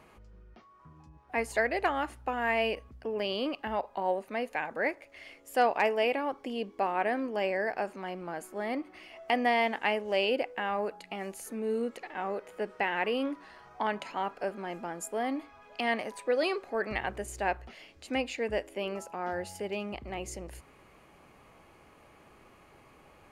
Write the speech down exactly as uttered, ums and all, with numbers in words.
I started off by laying out all of my fabric. So I laid out the bottom layer of my muslin, and then I laid out and smoothed out the batting on top of my muslin. And it's really important at this step to make sure that things are sitting nice and